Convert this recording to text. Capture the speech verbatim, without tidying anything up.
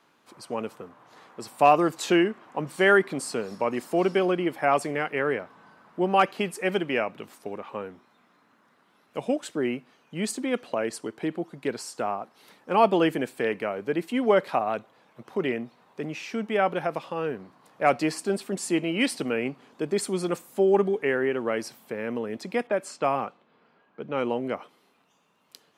is one of them. As a father of two, I'm very concerned by the affordability of housing in our area. Will my kids ever be able to afford a home? Now, Hawkesbury used to be a place where people could get a start, and I believe in a fair go, that if you work hard and put in, then you should be able to have a home. Our distance from Sydney used to mean that this was an affordable area to raise a family and to get that start, but no longer.